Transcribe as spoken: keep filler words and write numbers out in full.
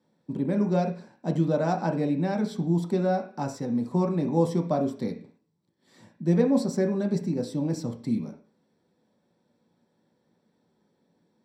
En primer lugar, ayudará a realinear su búsqueda hacia el mejor negocio para usted. Debemos hacer una investigación exhaustiva.